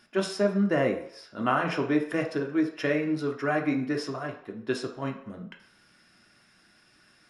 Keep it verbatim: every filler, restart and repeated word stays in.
Just seven days, and I shall be fettered with chains of dragging dislike and disappointment.